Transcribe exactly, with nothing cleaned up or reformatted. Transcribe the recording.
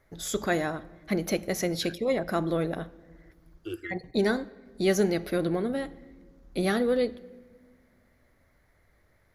Su kayağı. Hani tekne seni çekiyor ya kabloyla. Hı hı. Yani inan yazın yapıyordum onu ve yani böyle